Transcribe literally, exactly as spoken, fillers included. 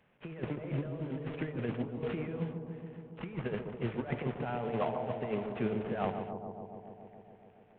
He has made known the mystery of his will to you. Jesus is reconciling all things to himself.